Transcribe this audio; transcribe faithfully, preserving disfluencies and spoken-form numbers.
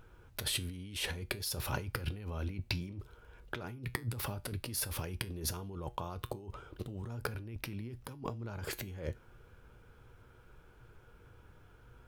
تشویش ہے کہ صفائی کرنے والی ٹیم کلائنٹ کے دفاتر کی صفائی کے نظام الاوقات کو پورا کرنے کے لیے کم عملہ رکھتی ہے۔